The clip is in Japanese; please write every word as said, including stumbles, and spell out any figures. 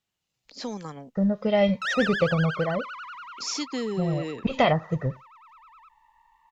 そうなの。どのくらい、すぐってどのくらい？すもう、ぐ、見たらすぐ。